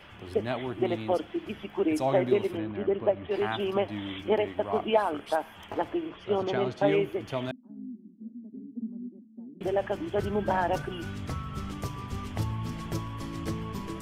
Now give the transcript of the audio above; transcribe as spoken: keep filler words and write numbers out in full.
delle forze di sicurezza e delle menti del vecchio regime, e resta così alta la tensione nel paese della caduta di Mubarak.